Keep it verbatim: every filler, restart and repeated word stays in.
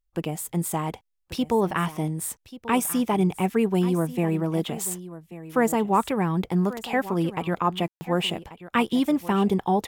and said, "People of Athens, I see that in every way you are very religious. For as I walked around and looked carefully at your object of worship, I even found an altar